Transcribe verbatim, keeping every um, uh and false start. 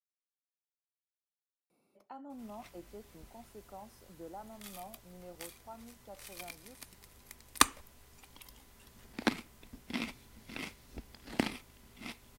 Cet amendement était une conséquence de l'amendement numéro trois mille quatre-vingt-dix.